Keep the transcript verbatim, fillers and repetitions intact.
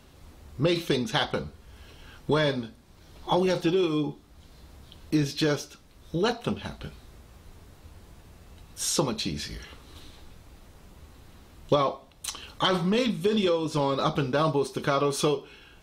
make things happen when all we have to do is just let them happen. It's so much easier. Well, I've made videos on up and down bow staccato, so